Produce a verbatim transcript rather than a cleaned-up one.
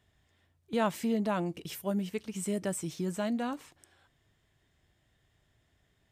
Ja, vielen Dank. Ich freue mich wirklich sehr, dass ich hier sein darf.